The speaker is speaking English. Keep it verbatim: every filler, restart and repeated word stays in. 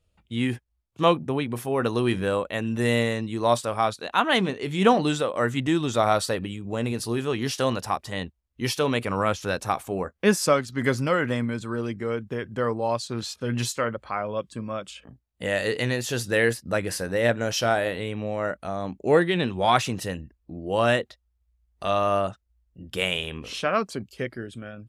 You smoked the week before to Louisville, and then you lost to Ohio State. I'm not even, if you don't lose, or if you do lose to Ohio State, but you win against Louisville, you're still in the top ten. You're still making a rush for that top four. It sucks because Notre Dame is really good. They, their losses, they're just starting to pile up too much. Yeah, and it's just theirs. Like I said, they have no shot anymore. Um, Oregon and Washington, what a game. Shout out to kickers, man.